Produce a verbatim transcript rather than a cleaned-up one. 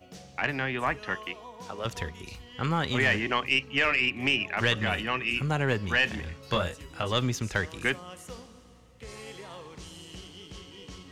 I didn't know you liked turkey. I love turkey. I'm not eating. Oh yeah, you don't eat. You don't eat meat. I red forgot. Meat. You don't eat. I'm not a red meat. Red fan, meat, but I love me some turkey. Good.